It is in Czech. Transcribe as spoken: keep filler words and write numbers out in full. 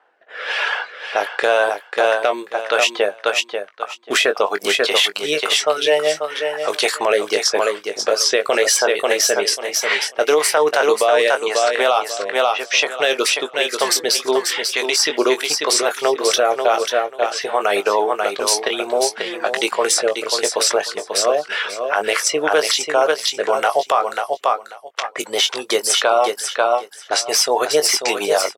Tak, tak, tak tam tak to ještě, to ještě, to ještě, už je to hodně těžký, těžký, jako samozřejmě, samozřejmě, a u těch malých dětech vůbec jako nejsem, jako nejsem jistý. Na druhou stranu ta doba je skvělá, skvělá, že všechno je dostupné v tom smyslu, že když si budou chtít poslechnout Dvořáka, tak si ho najdou na tom streamu a kdykoliv si ho prostě poslechnou. A nechci vůbec říkat, nebo naopak, naopak, ty dnešní děcka vlastně jsou hodně citlivý